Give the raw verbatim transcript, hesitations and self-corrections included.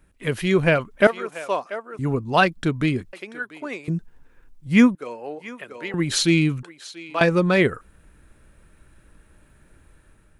If you have ever you have thought ever you would like to be a king or queen, you go you and go be received, received by the mayor.